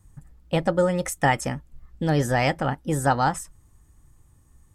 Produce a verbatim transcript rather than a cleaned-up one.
Это было не кстати, но из-за этого, из-за вас...